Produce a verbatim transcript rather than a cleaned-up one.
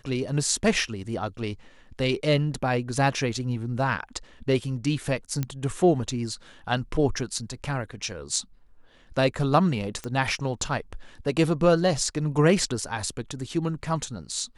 ugly, and especially the ugly, they end by exaggerating even that, making defects into deformities and portraits into caricatures. They calumniate the national type. They give a burlesque and graceless aspect to the human countenance.